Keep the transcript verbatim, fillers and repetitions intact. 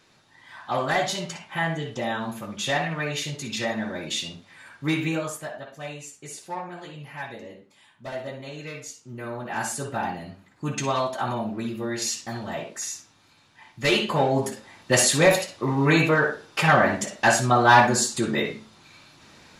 A legend handed down from generation to generation reveals that the place is formerly inhabited by the natives known as Subanan, who dwelt among rivers and lakes. They called the swift river current as Malagos Tubig.